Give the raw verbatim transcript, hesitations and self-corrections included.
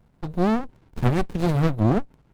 하고 병역 투쟁하고